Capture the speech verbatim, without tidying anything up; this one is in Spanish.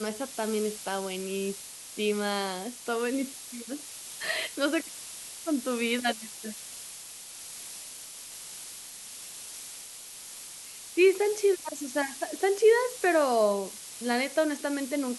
No, esa también está buenísima, está buenísima. No sé qué con tu vida, neta. Sí, están chidas, o sea, está- están chidas, pero la neta, honestamente, nunca